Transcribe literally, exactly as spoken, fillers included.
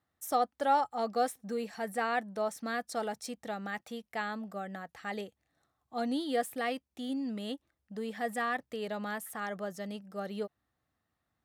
सत्र अगस्ट दुई हजार दसमा चलचित्रमाथि काम गर्न थाले अनि यसलाई तिन मे दुई हजार तेह्रमा सार्वजनिक गरियो।